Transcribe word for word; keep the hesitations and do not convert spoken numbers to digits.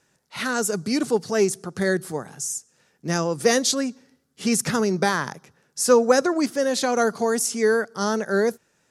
has a beautiful place prepared for us. Now, eventually, he's coming back. So whether we finish out our course here on earth